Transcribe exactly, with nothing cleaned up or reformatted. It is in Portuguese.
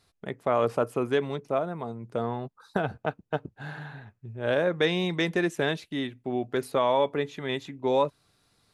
Como é que fala? Satisfazer muito lá, né, mano? Então, é bem, bem interessante que, tipo, o pessoal aparentemente gosta